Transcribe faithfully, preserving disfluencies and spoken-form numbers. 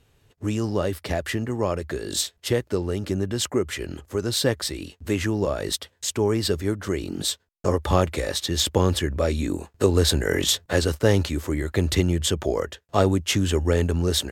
Real-life captioned eroticas. Check the link in the description for the sexy, visualized stories of your dreams. Our podcast is sponsored by you, the listeners. As a thank you for your continued support, I would choose a random listener